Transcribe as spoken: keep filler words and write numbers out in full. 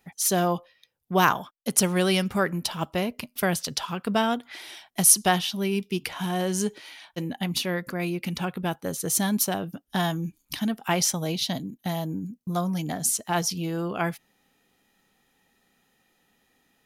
So, wow, it's a really important topic for us to talk about, especially because, and I'm sure, Gray, you can talk about this, a sense of um, kind of isolation and loneliness as you are